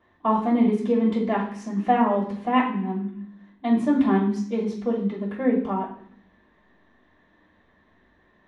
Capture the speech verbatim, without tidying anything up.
Often it is given to ducks and fowl to fatten them, and sometimes it is put into the curry pot.